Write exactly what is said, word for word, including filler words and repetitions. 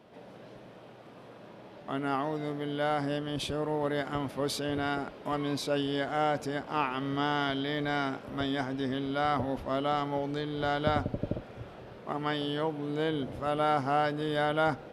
ونعوذ بالله من شرور أنفسنا ومن سيئات أعمالنا، من يهده الله فلا مضل له ومن يضلل فلا هادي له.